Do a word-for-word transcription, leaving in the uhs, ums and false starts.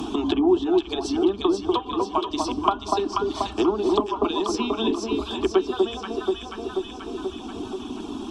contribuye al crecimiento de todos los participantes en un entorno predecible, especialmente